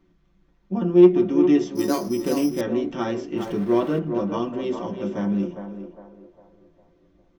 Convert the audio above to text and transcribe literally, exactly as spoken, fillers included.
One way to do this without weakening family ties is to broaden the boundaries of the family.